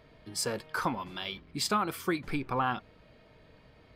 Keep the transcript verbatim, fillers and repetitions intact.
and said, "Come on mate, you're starting to freak people out."